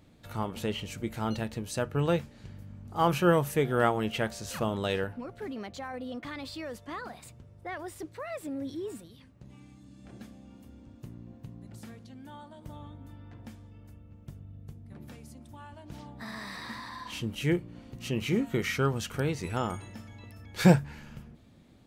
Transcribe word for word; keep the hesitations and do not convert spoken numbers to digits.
Conversation. Should we contact him separately? I'm sure he'll figure out when he checks his phone later. We're pretty much already in Kanashiro's palace. That was surprisingly easy. Shinju Shinjuku sure was crazy, huh?